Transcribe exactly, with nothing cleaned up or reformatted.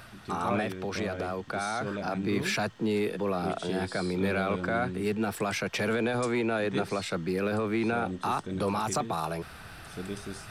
Máme v požiadavkách, aby v šatni bola nejaká minerálka, jedna fľaša červeného vína, jedna fľaša bieleho vína a domáca pálenka.